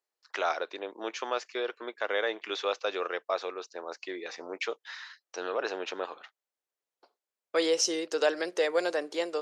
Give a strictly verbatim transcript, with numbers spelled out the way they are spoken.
Claro, tiene mucho más que ver con mi carrera, incluso hasta yo repaso los temas que vi hace mucho, entonces me parece mucho mejor. Oye, sí, totalmente. Bueno, te entiendo.